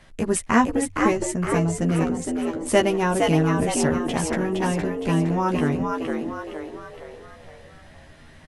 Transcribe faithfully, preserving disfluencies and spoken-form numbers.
It was after Chris and some of the neighbors setting out again on their search after a night of being wandering.